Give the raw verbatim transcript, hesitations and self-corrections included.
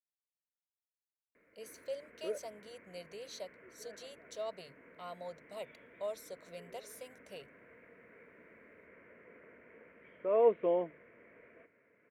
इस फिल्म के संगीत निर्देशक सुजीत चौबे, आमोद भट्ट और सुखविंदर सिंह थे। सौ सौ